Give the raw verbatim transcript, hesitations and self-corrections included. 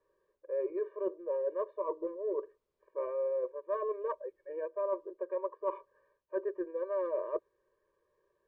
يفرض نفسه على الجمهور. ففعلا لا، يعني هي فعلا انت كلامك صح، حته ان انا